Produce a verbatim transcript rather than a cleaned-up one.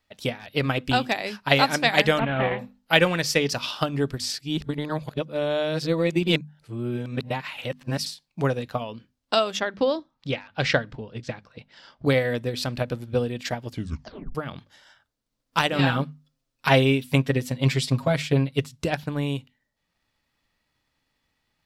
Yeah, it might be. Okay, I, that's fair. I don't that's know. Fair. I don't want to say it's a hundred percent. What are they called? Oh, shard pool? Yeah, a shard pool, exactly. Where there's some type of ability to travel through the realm. I don't yeah. know. I think that it's an interesting question. It's definitely